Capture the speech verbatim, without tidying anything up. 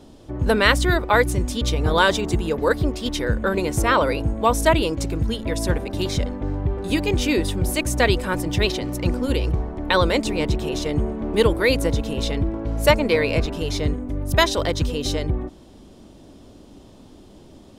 The Master of Arts in Teaching allows you to be a working teacher earning a salary while studying to complete your certification. You can choose from six study concentrations, including elementary education, middle grades education, secondary education, special education,